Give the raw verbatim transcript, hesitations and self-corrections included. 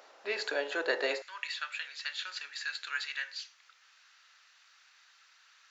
This is to ensure that there is no disruption in essential services to residents.